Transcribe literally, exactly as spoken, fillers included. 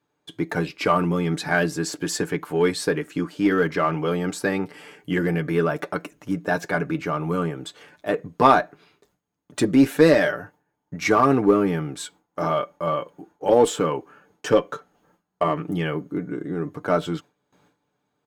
because John Williams has this specific voice that if you hear a John Williams thing, you're going to be like, okay, that's got to be John Williams. But to be fair, John Williams uh, uh, also took, um, you know, you know, Picasso's